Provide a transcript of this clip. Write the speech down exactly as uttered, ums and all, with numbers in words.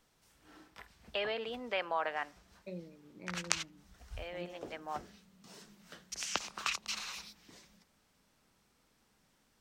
Evelyn de Morgan. Evelyn, Evelyn. Evelyn de Morgan.